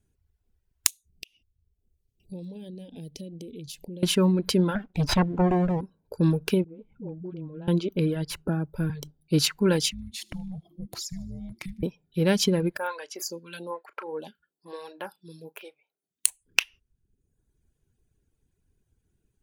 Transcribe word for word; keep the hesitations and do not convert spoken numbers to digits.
Omwana atadde ekikula ky'omutima ekya bbululu ku mukebe oguli mu langi eya kipaapaali. Ekikula kino kitono okusinga omukebe era kirabika nga kisobola n'okutuula munda mu mukebe.